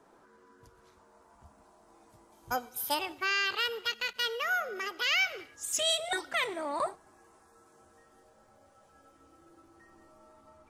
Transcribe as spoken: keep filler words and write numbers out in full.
Obserbaran ta ka kano, madam? Sino kano?